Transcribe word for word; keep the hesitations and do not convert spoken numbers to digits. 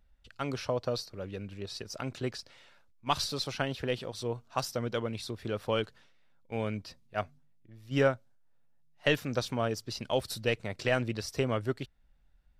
angeschaut hast oder wenn du das jetzt anklickst, machst du es wahrscheinlich vielleicht auch so, hast damit aber nicht so viel Erfolg. Und ja, wir helfen, das mal jetzt ein bisschen aufzudecken, erklären, wie das Thema wirklich